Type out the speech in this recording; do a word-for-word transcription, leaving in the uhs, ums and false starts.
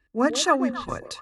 What shall we put?